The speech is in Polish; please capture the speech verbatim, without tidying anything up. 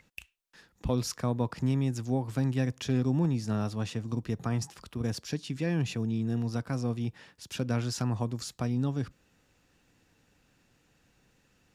Polska obok Niemiec, Włoch, Węgier czy Rumunii znalazła się w grupie państw, które sprzeciwiają się unijnemu zakazowi sprzedaży samochodów spalinowych.